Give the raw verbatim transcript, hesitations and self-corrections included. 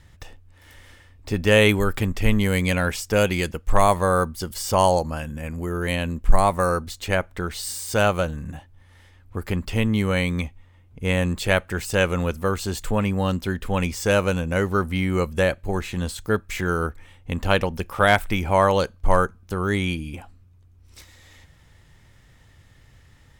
Today we're continuing in our study of the Proverbs of Solomon, and we're in Proverbs chapter seven. We're continuing in chapter seven with verses twenty-one through twenty-seven, an overview of that portion of Scripture entitled The Crafty Harlot, Part three.